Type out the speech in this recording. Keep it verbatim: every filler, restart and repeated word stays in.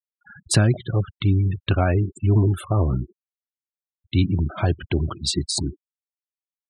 zeigt auf die drei jungen Frauen, die im Halbdunkel sitzen.